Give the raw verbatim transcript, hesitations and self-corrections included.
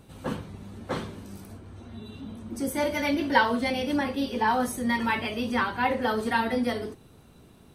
చూసారు కదండి, బ్లౌజ్ అనేది మనకి ఇలా వస్తుంది అనమాట అండి. జాకార్డ్ బ్లౌజ్ రావడం జరుగుతుంది.